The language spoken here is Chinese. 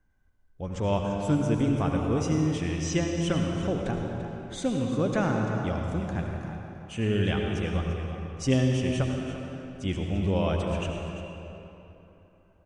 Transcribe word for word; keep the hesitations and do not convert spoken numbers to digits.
我们说《孙子兵法》的核心是先胜后战，胜和战要分开来看，是两个阶段，先是胜，基础工作就是胜。